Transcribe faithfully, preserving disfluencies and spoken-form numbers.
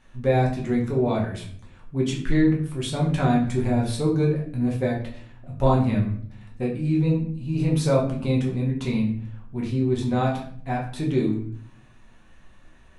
bath to drink the waters, which appeared for some time to have so good an effect upon him that even he himself began to entertain what he was not apt to do,